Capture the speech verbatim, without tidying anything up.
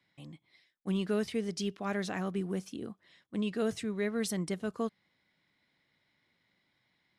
When you go through the deep waters, I will be with you. When you go through rivers and difficult